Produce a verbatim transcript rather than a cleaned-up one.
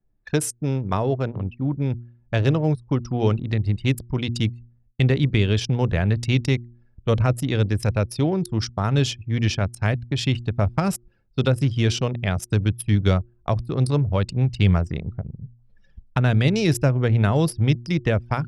Christen, Mauren und Juden, Erinnerungskultur und Identitätspolitik in der iberischen Moderne tätig. Dort hat sie ihre Dissertation zu spanisch-jüdischer Zeitgeschichte verfasst, sodass Sie hier schon erste Bezüge auch zu unserem heutigen Thema sehen können. Anna Meni ist darüber hinaus Mitglied der Fach-